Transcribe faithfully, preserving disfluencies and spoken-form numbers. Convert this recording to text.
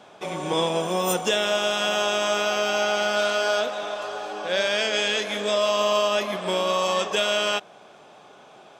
مادر ای وای مادر